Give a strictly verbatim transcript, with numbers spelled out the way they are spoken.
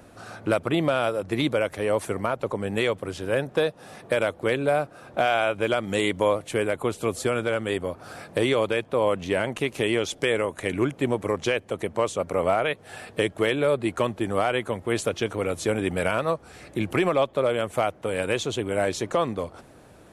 La prima delibera che ho firmato come neopresidente era quella uh, della Mebo, cioè la costruzione della Mebo, e io ho detto oggi anche che io spero che l'ultimo progetto che posso approvare è quello di continuare con questa circolazione di Merano. Il primo lotto l'abbiamo fatto e adesso seguirà il secondo.